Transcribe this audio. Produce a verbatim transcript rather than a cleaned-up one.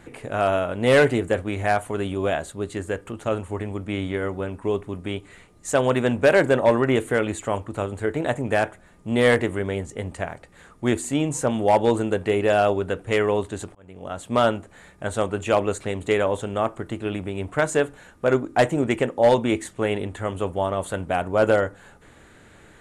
Uh, narrative that we have for the U S, which is that two thousand fourteen would be a year when growth would be somewhat even better than already a fairly strong two thousand thirteen. I think that narrative remains intact. We have seen some wobbles in the data with the payrolls disappointing last month and some of the jobless claims data also not particularly being impressive, but I think they can all be explained in terms of one-offs and bad weather.